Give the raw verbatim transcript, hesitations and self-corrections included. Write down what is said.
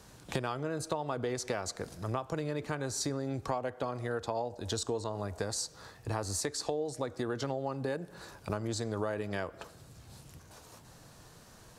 Okay, now I'm going to install my base gasket. I'm not putting any kind of sealing product on here at all. It just goes on like this. It has the six holes like the original one did, and I'm using the writing out.